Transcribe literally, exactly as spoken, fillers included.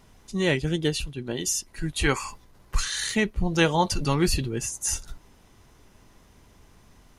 Destinée à l'irrigation du maïs, culture prépondérante dans le sud-ouest.